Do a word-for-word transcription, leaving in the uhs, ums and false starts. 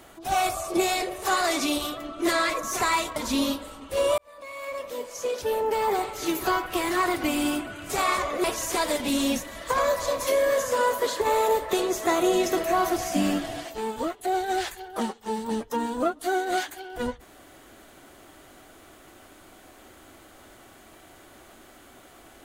It's nymphology, not psychology. Dream that you fucking ought to be. Sat next to the bees. Auction to a selfish man who thinks that he's the prophecy.